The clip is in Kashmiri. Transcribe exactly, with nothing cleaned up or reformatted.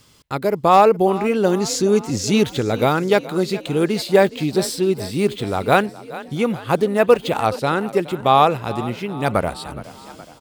اگر بال باؤنڈری لٲنہِ سۭتۍ زیٖر چھِ لگان یا کٲنٛسہِ کھلٲڑِس یا چیزس سۭتۍ زیٖر چھِ لاگان یِم حدٕ نٮ۪بر چھِ آسان تیٚلہِ چھِ بال حدٕ نِش نٮ۪بر آسان۔